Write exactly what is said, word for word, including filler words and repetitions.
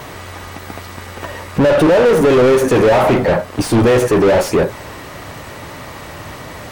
Naturales del oeste de África y sudeste de Asia.